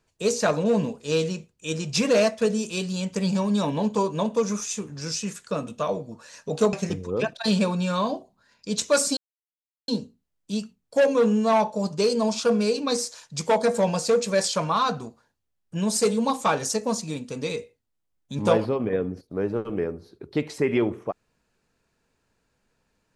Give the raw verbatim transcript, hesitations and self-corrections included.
esse aluno, ele, ele direto, ele, ele entra em reunião. Não tô, não tô justi- justificando, tá, Hugo? O que eu que ele Uhum. entra em reunião e, tipo assim, e como eu não acordei, não chamei, mas de qualquer forma, se eu tivesse chamado, não seria uma falha. Você conseguiu entender? Então, Mais ou menos, mais ou menos. O que que seria um